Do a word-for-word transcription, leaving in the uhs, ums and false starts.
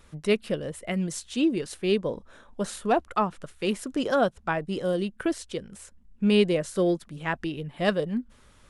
ridiculous and mischievous fable was swept off the face of the earth by the early Christians. May their souls be happy in heaven.